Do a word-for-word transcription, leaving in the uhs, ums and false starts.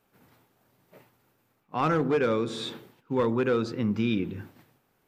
Honor widows who are widows indeed.